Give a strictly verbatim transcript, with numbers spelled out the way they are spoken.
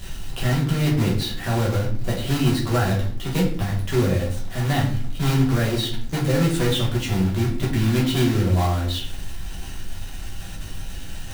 Canterbury admits, however, that he is glad to get back to Earth and that he embraced the very first opportunity to be materialized.